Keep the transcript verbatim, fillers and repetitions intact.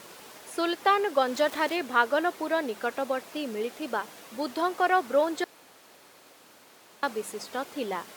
ସୁଲତାନଗଞ୍ଜଠାରେ ଭାଗଲପୁର ନିକଟବର୍ତ୍ତୀ ମିଳିଥିବା ବୁଦ୍ଧଙ୍କର ବ୍ରୋଞ୍ଜ ବିଶିଷ୍ଟ ଥିଲା ।